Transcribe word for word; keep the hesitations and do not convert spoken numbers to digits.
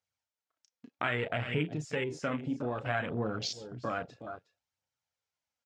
I, I hate to say some people have had it worse, but